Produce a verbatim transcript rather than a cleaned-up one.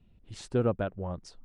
He stood up at once.